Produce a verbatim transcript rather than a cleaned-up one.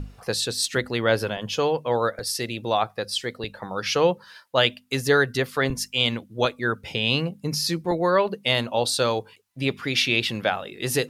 that's just strictly residential or a city block that's strictly commercial? Like, is there a difference in what you're paying in Super World and also the appreciation value? Is it